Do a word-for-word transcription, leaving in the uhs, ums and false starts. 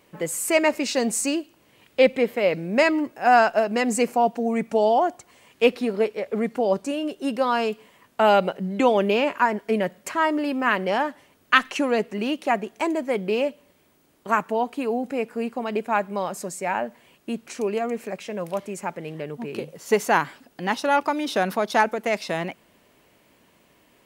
The same efficiency et peut faire même euh, mêmes efforts pour report et qui re reporting il gagne um, données in a timely manner, accurately, qui at the end of the day rapport qui ou peut écrit comme un département social is truly a reflection of what is happening dans nos pays. Okay. C'est ça. National Commission for Child Protection